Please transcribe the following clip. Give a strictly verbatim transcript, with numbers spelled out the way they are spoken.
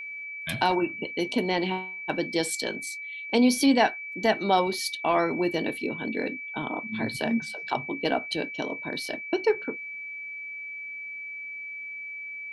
Okay. Uh, we it can then have a distance. And you see that that most are within a few hundred uh, parsecs. Mm-hmm. A couple get up to a kiloparsec, but they're